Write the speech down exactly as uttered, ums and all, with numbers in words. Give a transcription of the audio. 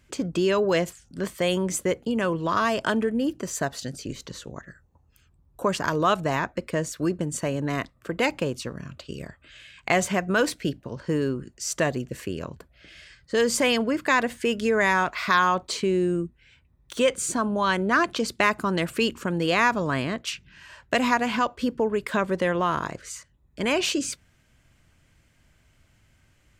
to deal with the things that, you know, lie underneath the substance use disorder. Of course, I love that because we've been saying that for decades around here, as have most people who study the field. So saying we've got to figure out how to get someone not just back on their feet from the avalanche, but how to help people recover their lives. And as she's